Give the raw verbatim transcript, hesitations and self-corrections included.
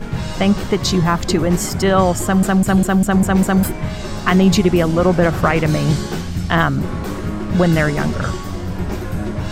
think that you have to instill some, some, some, some, some, some, some. I need you to be a little bit afraid of me um, when they're younger.